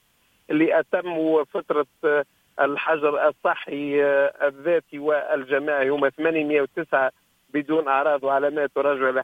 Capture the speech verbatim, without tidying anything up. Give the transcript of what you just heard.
اللي أتموا فترة الحجر الصحي الذاتي والجماعي هما ثمانمائة وتسعة بدون أعراض وعلامات وراجعوا إلى